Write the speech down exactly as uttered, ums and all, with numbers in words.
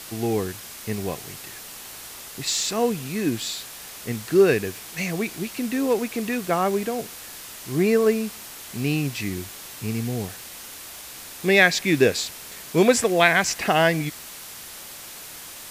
Lord in what we do. We're so used and good of, man, we, we can do what we can do, God. We don't really need you anymore. Let me ask you this. When was the last time you